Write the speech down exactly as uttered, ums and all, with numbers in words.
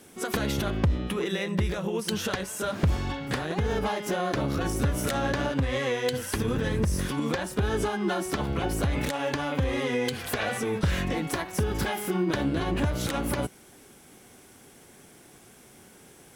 Zerfleischt hab, du elendiger Hosenscheißer. Keine weiter, doch es nützt leider nichts. Du denkst, du wärst besonders, doch bleibst ein kleiner Weg. Versuch, den Takt zu treffen, wenn dein Herzschlag versucht.